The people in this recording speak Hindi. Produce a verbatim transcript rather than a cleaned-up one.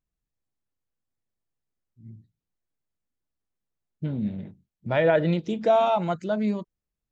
हम्म भाई, राजनीति का मतलब ही होता